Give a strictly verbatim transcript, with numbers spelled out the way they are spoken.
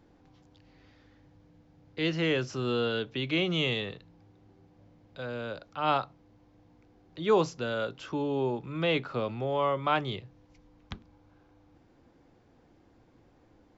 It is beginning uh, are used to make more money.